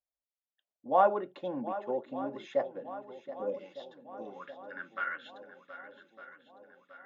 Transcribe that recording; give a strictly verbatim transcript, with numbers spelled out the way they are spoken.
Why would a king be talking with a shepherd? Awed and embarrassed.